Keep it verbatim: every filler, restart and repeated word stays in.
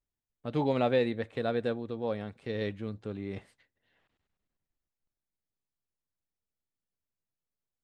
Ma tu come la vedi? Perché l'avete avuto voi anche giunto lì.